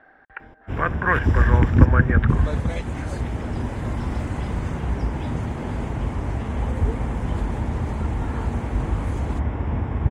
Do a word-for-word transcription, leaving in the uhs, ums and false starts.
Подбрось, пожалуйста, монетку.